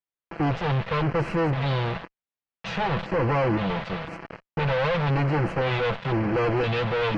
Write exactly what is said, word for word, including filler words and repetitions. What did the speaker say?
which encompasses the truth of all religions. In all religions, say you have to love your neighbor